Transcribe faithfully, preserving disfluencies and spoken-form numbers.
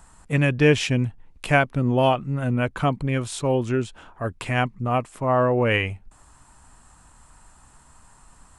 In addition, Captain Lawton and a company of soldiers are camped not far away.